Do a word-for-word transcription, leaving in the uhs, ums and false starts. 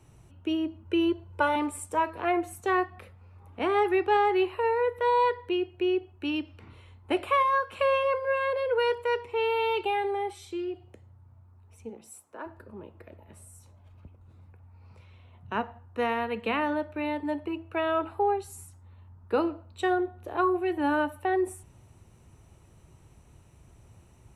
Beep, beep, I'm stuck, I'm stuck. Everybody heard that beep, beep, beep. The cow came running with the pig and the sheep. See, they're stuck? Oh my goodness. Up at a gallop ran the big brown horse. Goat jumped over the fence.